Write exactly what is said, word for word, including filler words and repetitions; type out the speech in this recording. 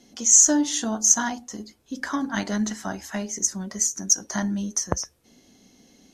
He's so short-sighted, he can't identify faces from a distance of ten meters.